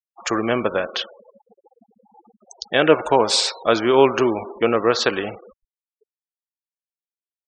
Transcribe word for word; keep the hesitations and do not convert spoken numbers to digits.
to remember that. And of course, as we all do universally,